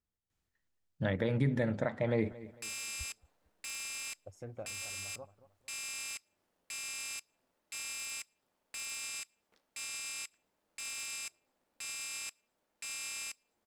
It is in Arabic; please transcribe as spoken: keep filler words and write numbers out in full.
يعني باين جدا انت رايح تعمل ايه. بس انت انت لما تروح.